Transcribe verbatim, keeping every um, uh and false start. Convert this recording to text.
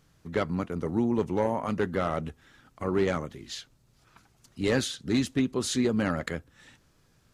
Government and the rule of law under God are realities. Yes, these people see America